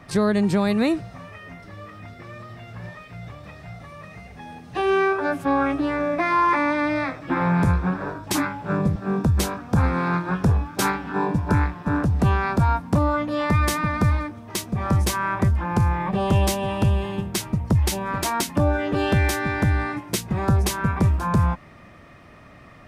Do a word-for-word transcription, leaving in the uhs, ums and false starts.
Jordan, join me.